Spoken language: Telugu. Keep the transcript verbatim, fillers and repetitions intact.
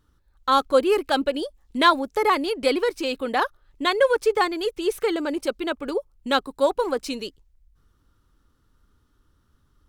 ఆ కొరియర్ కంపెనీ నా ఉత్తరాన్ని డెలివర్ చేయకుండా నన్ను వచ్చి దానిని తీసుకెళ్ళమని చెప్పినప్పుడు నాకు కోపం వచ్చింది.